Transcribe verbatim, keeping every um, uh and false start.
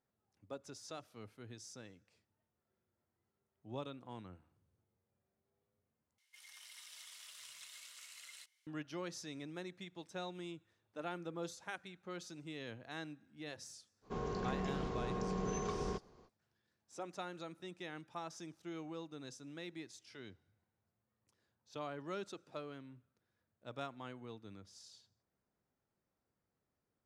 but to suffer for his sake. What an honor. I'm rejoicing, and many people tell me that I'm the most happy person here, and yes, I am by his grace. Sometimes I'm thinking I'm passing through a wilderness, and maybe it's true. So I wrote a poem about my wilderness.